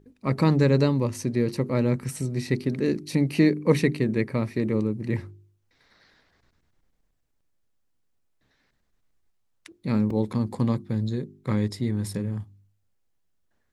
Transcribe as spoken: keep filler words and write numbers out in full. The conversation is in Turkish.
Akan dereden bahsediyor çok alakasız bir şekilde. Çünkü o şekilde kafiyeli olabiliyor. Yani Volkan Konak bence gayet iyi mesela.